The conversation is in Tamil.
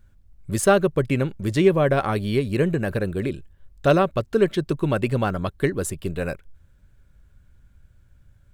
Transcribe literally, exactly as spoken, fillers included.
விசாகப்பட்டினம், விஜயவாடா ஆகிய இரண்டு நகரங்களில் தலா பத்து லட்சத்துக்கும் அதிகமான மக்கள் வசிக்கின்றனர்.